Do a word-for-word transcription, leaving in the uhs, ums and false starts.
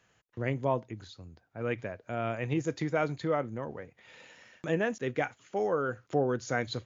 Ragnvald Igsund. I like that. Uh, and he's a two thousand two out of Norway. And then they've got four forward signed. So